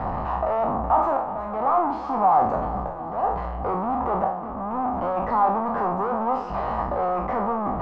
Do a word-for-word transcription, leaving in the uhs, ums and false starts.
Atatürk'ten gelen bir şey vardı. Büyük dedemin kalbini kırdığı bir kadın